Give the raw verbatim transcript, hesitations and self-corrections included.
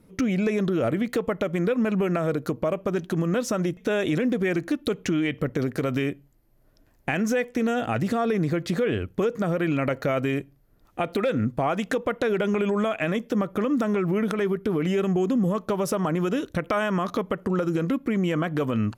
தொற்று இல்லை என்று அறிவிக்கப்பட்ட பின்னர் மெல்பர்ன் நகருக்கு பறப்பதற்கு முன்னர் சந்தித்த இரண்டு பேருக்கு தொற்று ஏற்பட்டிருக்கிறது. அன்சாக் தின அதிகாலை நிகழ்ச்சிகள் பெர்த் நகரில் நடக்காது. அத்துடன் பாதிக்கப்பட்ட இடங்களில் உள்ள அனைத்து மக்களும் தங்கள் வீடுகளை விட்டு வெளியேறும்போது முகக்கவசம் அணிவது கட்டாயமாக்கப்பட்டுள்ளது என்று பிரீமியர் மெக்கவன்